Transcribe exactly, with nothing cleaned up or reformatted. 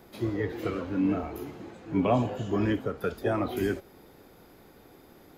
Chi extra della Blanco Bonica Tatiana